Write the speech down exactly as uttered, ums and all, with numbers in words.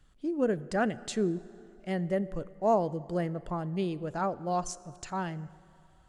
He would have done it too, and then put all the blame upon me without loss of time.